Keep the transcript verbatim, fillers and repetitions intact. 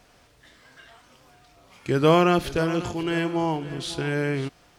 گدا رفتن خونه امام حسین